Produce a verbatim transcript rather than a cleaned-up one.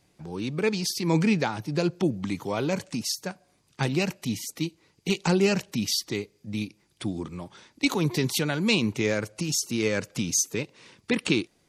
Voi, bravissimo, gridati dal pubblico all'artista, agli artisti e alle artiste di turno. Dico intenzionalmente artisti e artiste perché